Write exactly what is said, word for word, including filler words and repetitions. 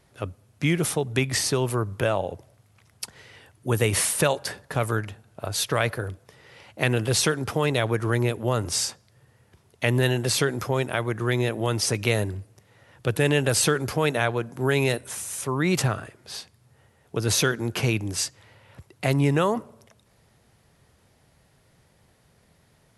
a beautiful big silver bell with a felt-covered uh, striker. And at a certain point, I would ring it once. And then at a certain point, I would ring it once again. But then at a certain point, I would ring it three times with a certain cadence. And you know,